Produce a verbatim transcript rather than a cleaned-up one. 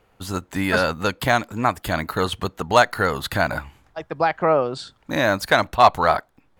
Was that the uh, the count? Not the Counting Crows, but the Black Crowes, kind of. Like the Black Crowes. Yeah, it's kind of pop rock.